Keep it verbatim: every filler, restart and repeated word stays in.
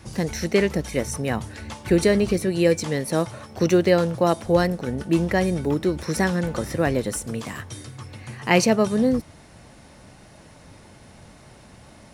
탄 두 대를 터뜨렸으며 교전이 계속 이어지면서 구조대원과 보안군, 민간인 모두 부상한 것으로 알려졌습니다. 알샤바브는